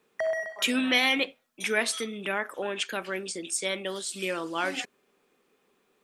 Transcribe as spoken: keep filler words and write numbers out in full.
Two men dressed in dark orange coverings and sandals near a large